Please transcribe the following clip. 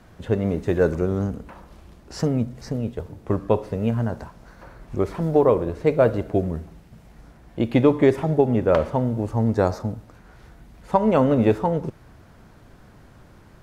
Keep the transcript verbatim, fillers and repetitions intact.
주님의 제자들은 승리, 승리죠. 불법 승리 하나다. 이걸 삼보라고 그러죠. 세 가지 보물. 이 기독교의 삼보입니다. 성부, 성자, 성. 성령은 이제 성부.